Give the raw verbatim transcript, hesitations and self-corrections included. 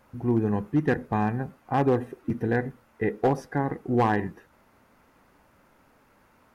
Includono Peter Pan, Adolf Hitler e Oscar Wilde.